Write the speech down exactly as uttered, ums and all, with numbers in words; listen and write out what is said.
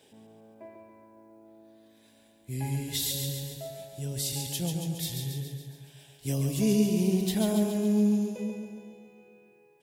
于是游戏终止，又一场